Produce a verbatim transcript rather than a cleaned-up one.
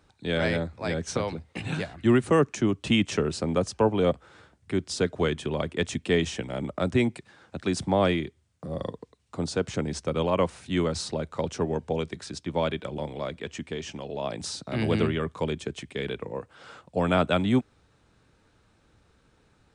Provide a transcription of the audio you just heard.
Yeah, right? yeah, like, yeah, exactly. So, yeah. You refer to teachers, and that's probably a good segue to like education. And I think at least my uh, conception is that a lot of U S like culture war politics is divided along like educational lines, and mm-hmm. whether you're college educated or or not. And you